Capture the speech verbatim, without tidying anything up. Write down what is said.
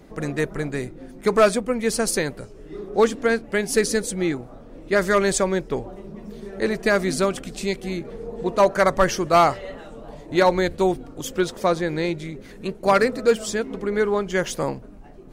Prender, prender. Porque o Brasil prendia sessenta. Hoje prende seiscentos mil. E a violência aumentou. Ele tem a visão de que tinha que botar o cara para estudar. E aumentou os presos que fazem Enem de, em quarenta e dois por cento do primeiro ano de gestão.